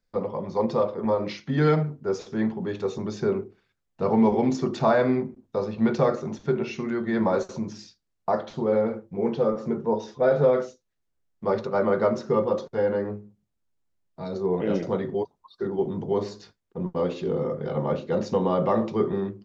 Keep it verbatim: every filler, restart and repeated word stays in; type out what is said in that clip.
dann noch am Sonntag immer ein Spiel. Deswegen probiere ich das so ein bisschen darum herum zu timen, dass ich mittags ins Fitnessstudio gehe, meistens aktuell montags, mittwochs, freitags. Mache ich dreimal Ganzkörpertraining. Also ja. erstmal die großen Muskelgruppen Brust, dann mache ich, äh, ja, dann mache ich ganz normal Bankdrücken,